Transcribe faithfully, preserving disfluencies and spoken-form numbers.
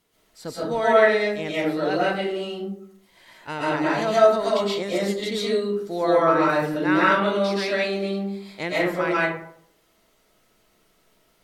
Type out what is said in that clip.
supportive and for loving me. Uh, my Health Coach Institute for my phenomenal training and for my